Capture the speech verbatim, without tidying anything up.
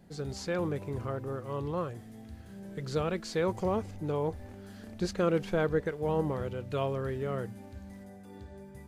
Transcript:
and sail-making hardware online. Exotic sailcloth? No. Discounted fabric at Walmart at a dollar a yard.